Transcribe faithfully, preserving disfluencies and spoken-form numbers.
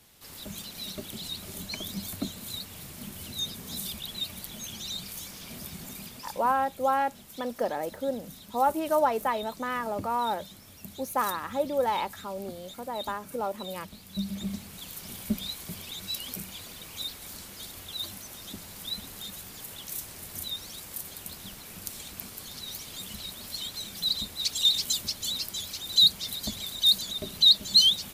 ว่าว่ามันเกิดอะไรขึ้นเพราะว่าพี่ก็ไว้ใจมากๆแล้วก็อุตส่าห์ให้ดูแลแอคเคาท์นี้เข้าใจปะคือเราทำงาน